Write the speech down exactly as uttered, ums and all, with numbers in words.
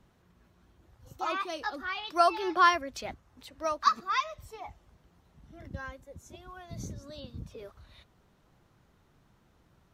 Is that okay, a, a broken ship? pirate ship. It's a broken. A pirate ship. Here, guys, let's see where this is leading to.